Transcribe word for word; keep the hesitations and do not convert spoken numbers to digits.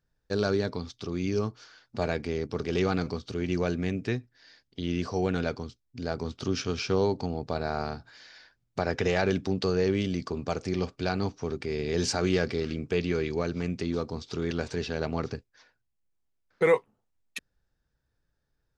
Él la había construido para que, porque la iban a construir igualmente, y dijo, bueno, la, cons- la construyo yo como para, para crear el punto débil y compartir los planos, porque él sabía que el Imperio igualmente iba a construir la Estrella de la Muerte. Pero